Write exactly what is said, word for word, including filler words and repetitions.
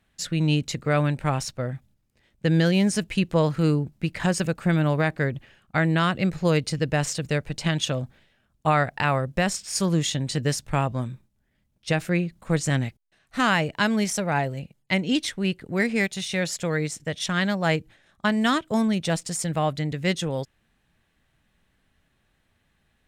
we need to grow and prosper. The millions of people who, because of a criminal record, are not employed to the best of their potential are our best solution to this problem. Jeffrey Korzenik. Hi, I'm Lisa Riley, and each week we're here to share stories that shine a light on not only justice-involved individuals,